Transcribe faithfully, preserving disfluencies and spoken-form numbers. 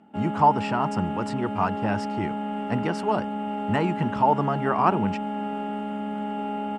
You call the shots on what's in your podcast queue. And guess what? Now you can call them on your auto insurance.